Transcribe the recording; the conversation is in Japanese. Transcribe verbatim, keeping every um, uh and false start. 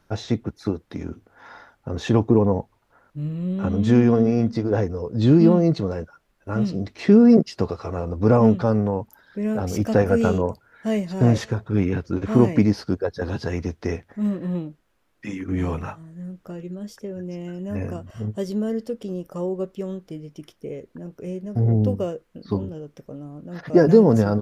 ラシックツーっていうあの白黒の、あのじゅうよんインチぐらいの、じゅうよんインチもないな、うん、きゅうインチとかかな、あのブラウン管の、うん、あの一体型の、はいはい、四角いやつで、フロッピーディスクガチャガチャ入れて、はい、っていうような。なんかありましたよね。なんか始まる時に顔がピョンって出てきて、なんか、えーなんか音がどんなだったかな。なんか、いや、でもね、あの、